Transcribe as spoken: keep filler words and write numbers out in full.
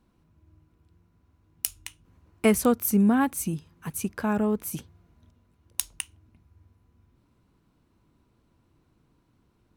Èso tìmáàtì àti kárọ́ọ̀tì.